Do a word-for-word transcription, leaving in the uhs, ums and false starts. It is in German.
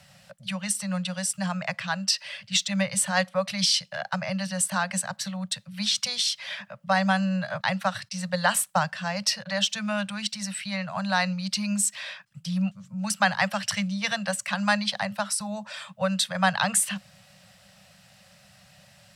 Juristinnen und Juristen haben erkannt, die Stimme ist halt wirklich äh, am Ende des Tages absolut wichtig, weil man äh, einfach diese Belastbarkeit der Stimme durch diese vielen Online-Meetings, die muss man einfach trainieren, das kann man nicht einfach so. Und wenn man Angst hat,